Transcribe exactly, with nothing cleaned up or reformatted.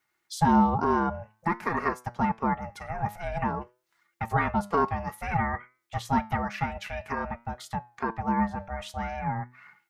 So um, that kind of has to play a part into it. If, you know, if Rambo's popular in the theater, just like there were Shang-Chi comic books to popularize on Bruce Lee, or